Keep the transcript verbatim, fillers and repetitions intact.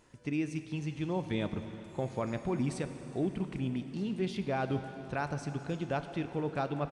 treze e quinze de novembro. Conforme a polícia, outro crime investigado trata-se do candidato ter colocado uma